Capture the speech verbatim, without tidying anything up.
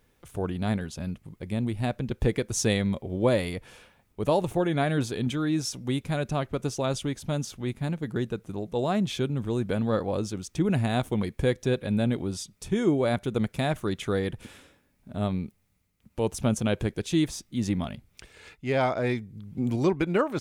forty-niners. And again, we happen to pick it the same way. With all the forty-niners injuries, we kind of talked about this last week, Spence. We kind of agreed that the, the line shouldn't have really been where it was. It was two and a half when we picked it, and then it was two after the McCaffrey trade. Um, both Spence and I picked the Chiefs. Easy money. Yeah, I'm a little bit nervous